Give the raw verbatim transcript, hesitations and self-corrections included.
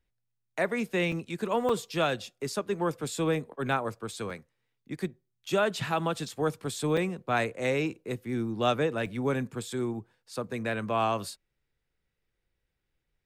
everything you could almost judge, is something worth pursuing or not worth pursuing? You could judge how much it's worth pursuing by A, if you love it, like you wouldn't pursue something that involves